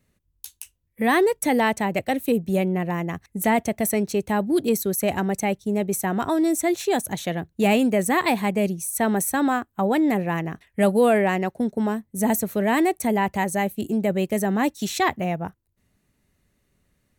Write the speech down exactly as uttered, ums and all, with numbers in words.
Ranar Talata da ƙarfe biyar na rana za ta kasance ta buɗe sosai a mataki na bisa ma'aunin Celsius ashirin, yayin da za a yi hadari sama-sama a wannan rana. Ragowar ranakun kuma za su fi ranar Talata zafi inda bai gaza maki sha ɗaya ba.